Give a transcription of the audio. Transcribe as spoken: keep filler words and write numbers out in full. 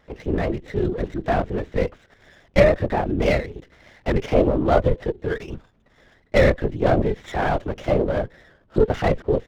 nineteen ninety-two and two thousand six, Erica got married and became a mother to three. Erica's youngest child, Michaela, who's a high school